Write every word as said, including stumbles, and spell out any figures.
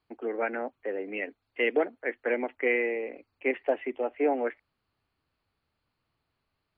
núcleo urbano de Daimiel. Eh, bueno, esperemos que, que esta situación o esta